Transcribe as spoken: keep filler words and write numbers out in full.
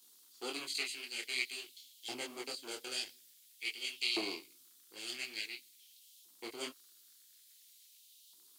polling స్టేషన్కి అటు ఇటు హండ్రెడ్ మీటర్స్ లోపల ఎటువంటి వాహనం కానీ ఎటువంటి